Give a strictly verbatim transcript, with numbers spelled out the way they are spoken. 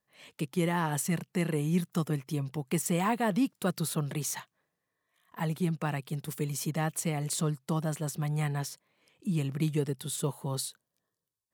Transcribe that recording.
que quiera hacerte reír todo el tiempo, que se haga adicto a tu sonrisa. Alguien para quien tu felicidad sea el sol todas las mañanas y el brillo de tus ojos